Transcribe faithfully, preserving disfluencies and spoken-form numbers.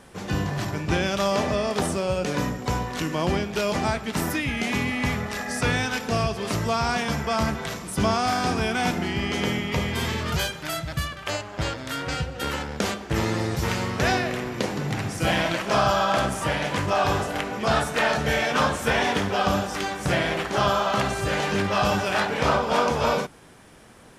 And then all of a sudden, through my window I could see Santa Claus was flying by and smiling at me. Hey! Santa Claus, Santa Claus, must have been on Santa Claus. Santa Claus, Santa Claus, happy ho ho ho.